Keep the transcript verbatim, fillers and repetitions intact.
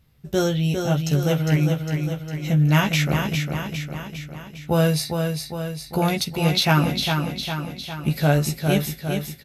ability of delivering him naturally was was was going to be a challenge because if